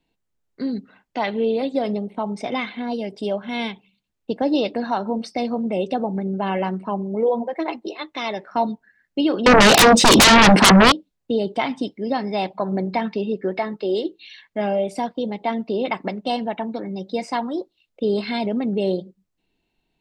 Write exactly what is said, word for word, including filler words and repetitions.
Ừ, tại vì á, giờ nhận phòng sẽ là hai giờ chiều ha. Thì có gì tôi hỏi homestay hôm để cho bọn mình vào làm phòng luôn với các anh chị hát ca được không? Ví dụ như mấy anh chị đang làm phòng ấy thì các anh chị cứ dọn dẹp, còn mình trang trí thì cứ trang trí. Rồi sau khi mà trang trí đặt bánh kem vào trong tủ lạnh này kia xong ấy thì hai đứa mình về.